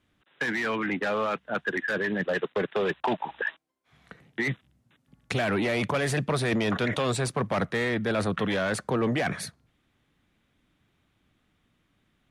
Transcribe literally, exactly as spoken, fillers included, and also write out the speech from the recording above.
se vio obligado a, a aterrizar en el aeropuerto de Cúcuta. ¿Sí? Claro, y ahí ¿cuál es el procedimiento entonces por parte de las autoridades colombianas?